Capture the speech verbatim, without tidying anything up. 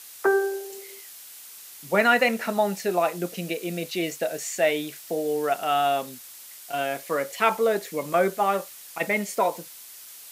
When I then come on to like looking at images that are, say, for um, uh, for a tablet or a mobile, I then start to